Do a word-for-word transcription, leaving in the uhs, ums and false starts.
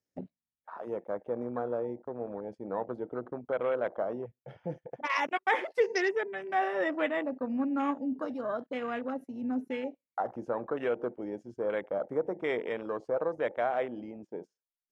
Ay, acá qué animal hay como muy así. No, pues yo creo que un perro de la calle. Ah, no manches, pero eso no es nada de fuera de lo común, ¿no? Un coyote o algo así, no sé. Ah, quizá un coyote pudiese ser acá. Fíjate que en los cerros de acá hay linces.